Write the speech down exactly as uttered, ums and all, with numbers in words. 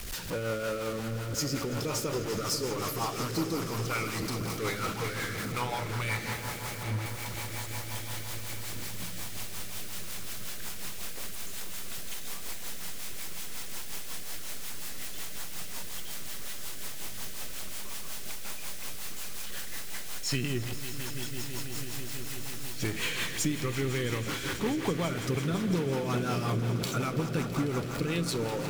Uh, si si contrasta proprio da sola, fa tutto il contrario di tutto in alcune norme. Sì, sì, sì, proprio vero. Comunque guarda, tornando alla, alla volta in cui l'ho preso,